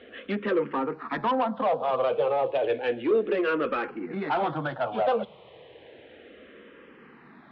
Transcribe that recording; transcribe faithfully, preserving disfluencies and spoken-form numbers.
You tell him, Father. I don't want trouble. All right, John, I'll tell him. And you bring Anna back here. Yes. I want to make her well.